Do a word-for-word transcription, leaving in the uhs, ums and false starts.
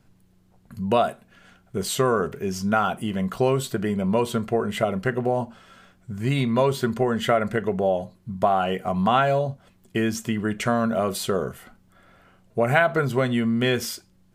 But the serve is not even close to being the most important shot in pickleball. The most important shot in pickleball by a mile is the return of serve. What happens when you miss